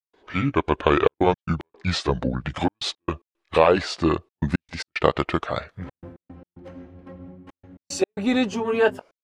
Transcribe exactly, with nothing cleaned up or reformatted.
der Partei Erdogan über Istanbul, die größte, reichste und wichtigste Stadt der Türkei. Sevgili Cumhuriyet